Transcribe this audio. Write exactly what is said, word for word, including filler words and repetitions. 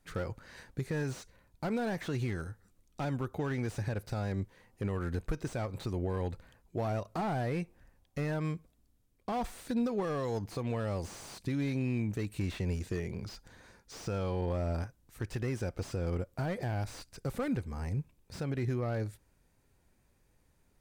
intro, because I'm not actually here. I'm recording this ahead of time in order to put this out into the world while I am off in the world somewhere else doing vacation-y things. So uh, for today's episode, I asked a friend of mine, somebody who I've